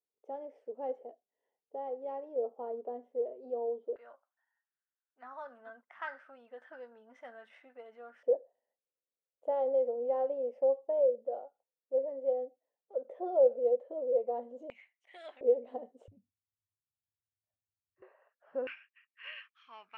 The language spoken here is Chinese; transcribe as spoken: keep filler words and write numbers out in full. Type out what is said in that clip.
将近十块钱，在意大利的话一般是一欧左右。然后你能看出一个特别明显的区别，就是在那种意大利收费的卫生间，呃，特别特别干净，特别干净。好吧，